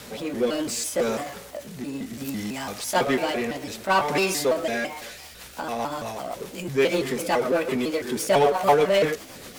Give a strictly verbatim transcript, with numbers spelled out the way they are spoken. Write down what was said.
he wants uh, the, the uh, subdividing of his property so that uh, they can start working either to sell part of it